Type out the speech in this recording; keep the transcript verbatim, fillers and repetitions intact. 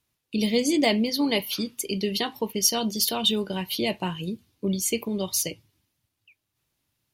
Il réside à Maisons-Laffitte et devient professeur d'histoire-géographie à Paris, au lycée Condorcet.